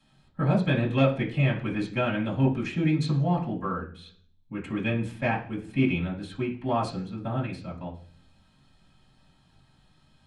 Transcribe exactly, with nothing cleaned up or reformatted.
Her husband had left the camp with his gun in the hope of shooting some wattle birds, which were then fat with feeding on the sweet blossoms of the honeysuckle.